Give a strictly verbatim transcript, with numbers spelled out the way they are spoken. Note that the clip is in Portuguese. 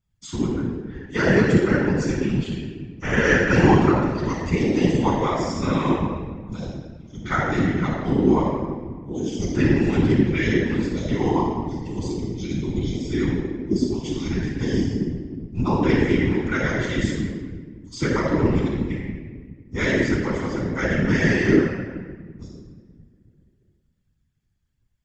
Super. E aí eu te pergunto o seguinte, é, tem outra turma, quem tem formação, né, acadêmica boa, hoje não tem muito emprego no exterior, que você me diz no Brasil, os continentes tem, não tem vínculo empregatício, você fatura muito bem. E aí você pode fazer um pé de meia,